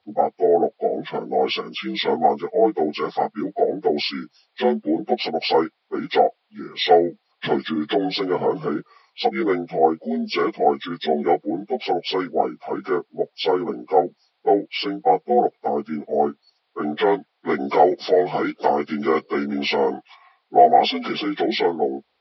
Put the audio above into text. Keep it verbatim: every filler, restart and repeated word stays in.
白多祿廣場內成千上萬嘅哀悼者發表講道時，將本篤十六世比作耶穌。隨住鐘聲嘅響起，十二名抬棺者抬住裝有本篤十六世遺體嘅木製靈柩到聖伯多祿大殿外，並將靈柩放喺大殿嘅地面上。羅馬星期四早上龍